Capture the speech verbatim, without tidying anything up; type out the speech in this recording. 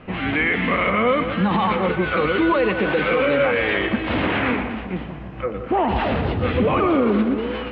¿Problema? No, gordito, tú eres el del problema.